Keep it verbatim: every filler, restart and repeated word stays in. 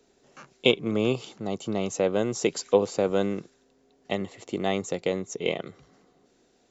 eight May nineteen ninety seven six O seven and fifty nine seconds A M